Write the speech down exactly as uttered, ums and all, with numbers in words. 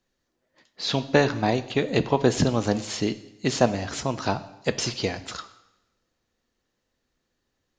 Son père Mike est professeur dans un lycée et sa mère Sandra est psychiatre.